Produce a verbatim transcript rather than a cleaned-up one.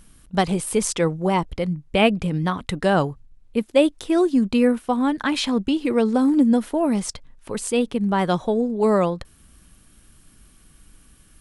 But his sister wept and begged him not to go. "If they kill you, dear fawn, I shall be here alone in the forest, forsaken by the whole world."